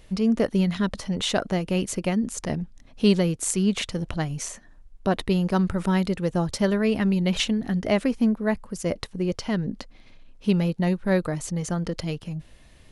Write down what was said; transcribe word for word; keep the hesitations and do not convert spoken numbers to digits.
Finding that the inhabitants shut their gates against him, he laid siege to the place, but being unprovided with artillery, ammunition, and everything requisite for the attempt, he made no progress in his undertaking.